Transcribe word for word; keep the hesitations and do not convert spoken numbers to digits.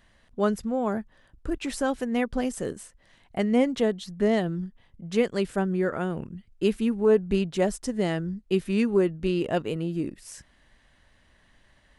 Once more, put yourself in their places, and then judge them gently from your own, if you would be just to them, if you would be of any use.